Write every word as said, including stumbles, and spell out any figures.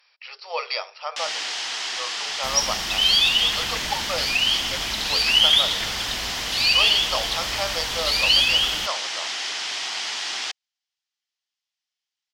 只做两餐饭的人，就是中餐和晚餐，有的更过分，也只做一餐饭的人。所以早餐开门的早餐店很少很少。